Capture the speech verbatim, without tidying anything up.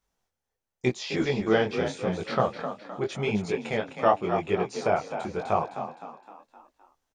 It's shooting branches from the trunk, which means it can't properly get its sap to the top.